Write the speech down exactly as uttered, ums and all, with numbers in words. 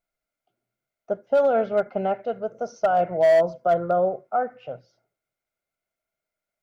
The pillars were connected with the side walls by low arches.